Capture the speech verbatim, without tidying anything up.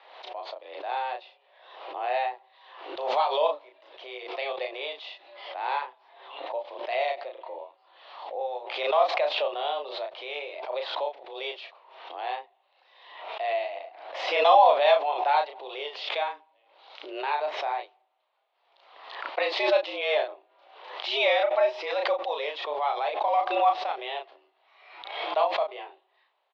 responsabilidade, não é? Do valor que, que tem o D E N I T, tá? O corpo técnico. O que nós questionamos aqui é o escopo político, não é? É, se não houver vontade política, nada sai. Precisa de dinheiro. Dinheiro precisa que o político vá lá e coloque no orçamento. Então, Fabiano,